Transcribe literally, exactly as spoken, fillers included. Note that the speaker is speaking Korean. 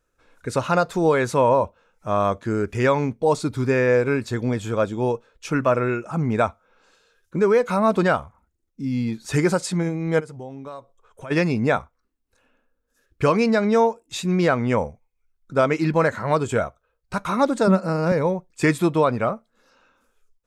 그래서 하나투어에서 어, 그 대형 버스 두 대를 제공해 주셔가지고 출발을 합니다. 근데 왜 강화도냐? 이 세계사 측면에서 뭔가 관련이 있냐? 병인양요, 신미양요, 그 다음에 일본의 강화도 조약. 다 강화도잖아요. 제주도도 아니라.